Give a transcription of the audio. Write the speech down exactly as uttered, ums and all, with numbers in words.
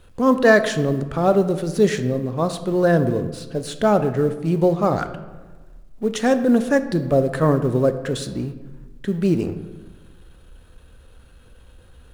Prompt action on the part of the physician on the hospital ambulance had started her feeble heart, which had been affected by the current of electricity, to beating.